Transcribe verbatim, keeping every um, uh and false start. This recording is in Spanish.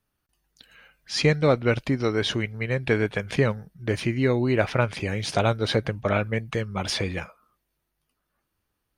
Siendo advertido de su inminente detención, decidió huir a Francia, instalándose temporalmente en Marsella.